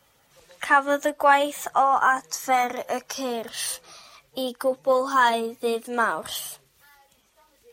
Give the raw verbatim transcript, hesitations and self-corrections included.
Cafodd y gwaith o adfer y cyrff ei gwblhau ddydd Mawrth.